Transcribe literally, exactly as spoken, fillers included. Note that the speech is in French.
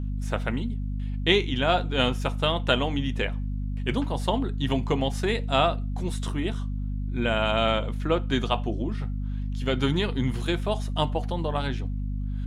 sa famille, et il a un certain talent militaire. Et donc ensemble, ils vont commencer à construire la flotte des drapeaux rouges, qui va devenir une vraie force importante dans la région.